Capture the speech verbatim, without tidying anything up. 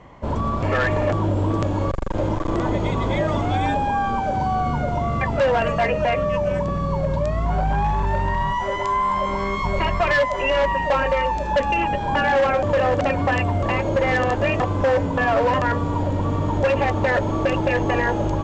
eleven thirty-six. Headquarters, U S responding. Received fire alarm signal, complex, accidental, three full alarm. Winchester, Big Center Center.